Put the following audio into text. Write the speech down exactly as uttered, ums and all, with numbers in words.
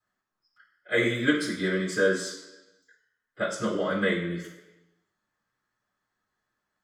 He looks at you and he says, "That's not what I mean."